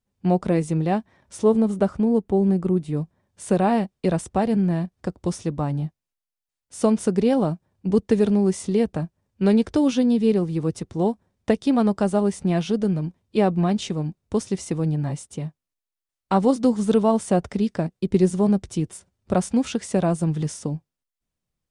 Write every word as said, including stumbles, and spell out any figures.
Мокрая земля словно вздохнула полной грудью, сырая и распаренная, как после бани. Солнце грело, будто вернулось лето, но никто уже не верил в его тепло, таким оно казалось неожиданным и обманчивым после всего ненастья. А воздух взрывался от крика и перезвона птиц, проснувшихся разом в лесу.